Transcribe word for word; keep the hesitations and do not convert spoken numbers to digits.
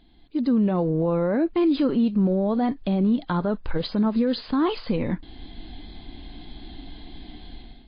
You do no work, and you eat more than any other person of your size here.